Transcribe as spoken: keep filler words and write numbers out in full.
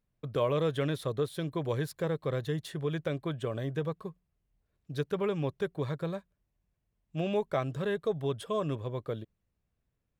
ଦଳର ଜଣେ ସଦସ୍ୟଙ୍କୁ ବହିଷ୍କାର କରାଯାଇଛି ବୋଲି ତାଙ୍କୁ ଜଣାଇଦେବାକୁ ଯେତେବେଳେ ମୋତେ କୁହାଗଲା, ମୁଁ ମୋ କାନ୍ଧରେ ଏକ ବୋଝ ଅନୁଭବ କଲି।